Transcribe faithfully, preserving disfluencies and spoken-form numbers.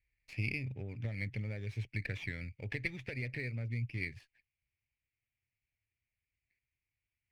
Sí, o realmente no le hayas explicación. ¿O qué te gustaría creer más bien que es?